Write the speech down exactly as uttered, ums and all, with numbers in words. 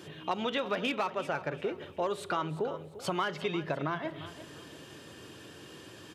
अब मुझे वहीं वापस आकर के और उस काम को समाज के लिए करना है।